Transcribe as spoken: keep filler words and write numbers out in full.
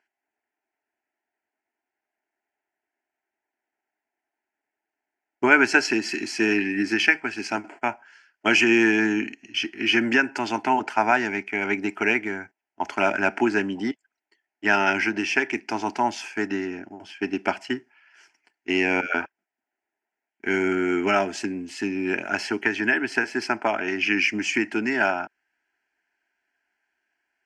Ouais, mais ça, c'est c'est- c'est les échecs, ouais, c'est sympa. Moi, j'ai, j'ai- j'aime bien de temps en temps au travail avec, euh, avec des collègues, euh, entre la, la pause à midi, il y a un jeu d'échecs et de temps en temps, on se fait des, on se fait des parties. Et euh, euh, voilà, c'est c'est assez occasionnel, mais c'est assez sympa. Et je, je me suis étonné à,